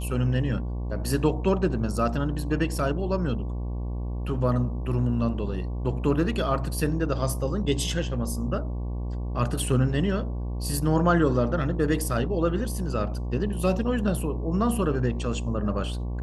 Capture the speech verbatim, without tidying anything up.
sönümleniyor. Ya bize doktor dedi mi? Zaten hani biz bebek sahibi olamıyorduk. Tuğba'nın durumundan dolayı. Doktor dedi ki artık senin de hastalığın geçiş aşamasında artık sönümleniyor. Siz normal yollardan hani bebek sahibi olabilirsiniz artık dedi. Biz zaten o yüzden sonra, ondan sonra bebek çalışmalarına başladık.